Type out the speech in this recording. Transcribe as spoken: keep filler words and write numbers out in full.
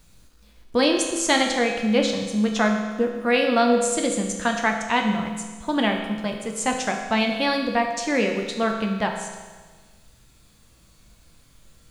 blames the sanitary conditions in which our grey-lunged citizens contract adenoids, pulmonary complaints, et cetera by inhaling the bacteria which lurk in dust.